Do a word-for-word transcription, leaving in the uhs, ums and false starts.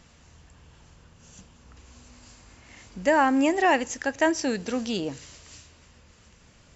да мне нравится как танцуют другие